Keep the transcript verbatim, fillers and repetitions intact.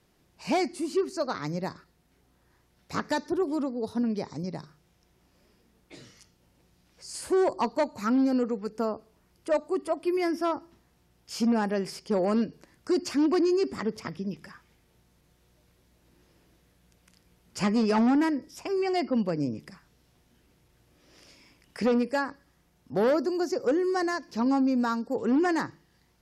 해 주십소가 아니라 바깥으로 그러고 하는 게 아니라 수억억 광년으로부터 쫓고 쫓기면서 진화를 시켜온 그 장본인이 바로 자기니까. 자기 영원한 생명의 근본이니까. 그러니까 모든 것에 얼마나 경험이 많고 얼마나